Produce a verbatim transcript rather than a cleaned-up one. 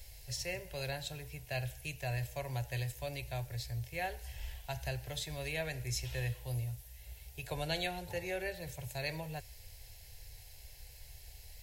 deseen podrán solicitar cita de forma telefónica o presencial hasta el próximo día veintisiete de junio. Y como en años anteriores, reforzaremos la